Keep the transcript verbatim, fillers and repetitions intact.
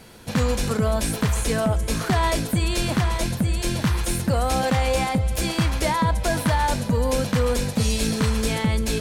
Ну просто все, уходи, уходи. Скоро я тебя позабуду. Ты